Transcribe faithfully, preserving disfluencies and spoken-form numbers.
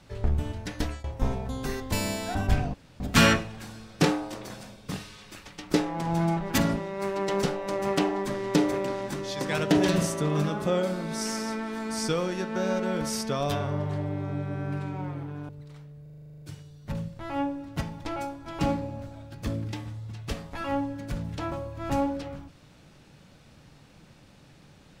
She's got a pistol in the purse, so you better stop.